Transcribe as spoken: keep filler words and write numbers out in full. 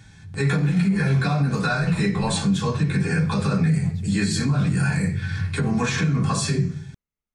एक अमेरिकी एहलकार ने बताया कि एक और समझौते के तहत कतर ने यह जिम्मा लिया है कि वो मुश्किल में फंसे